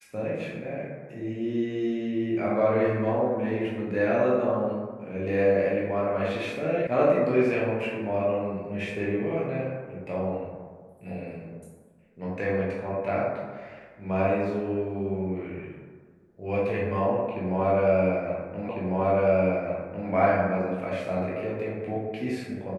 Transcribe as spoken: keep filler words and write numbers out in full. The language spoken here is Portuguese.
Bastante, é. E agora o irmão mesmo dela, não. Ele é, ele mora mais distante. Ela tem dois irmãos que moram no exterior, né? Então não, não tem muito contato. Mas o, o outro irmão que mora, um que mora num bairro mais afastado aqui, eu tenho pouquíssimo contato.